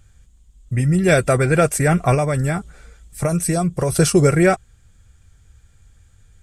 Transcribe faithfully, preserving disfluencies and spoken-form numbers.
Bi mila eta bederatzian, alabaina, Frantzian prozesu berria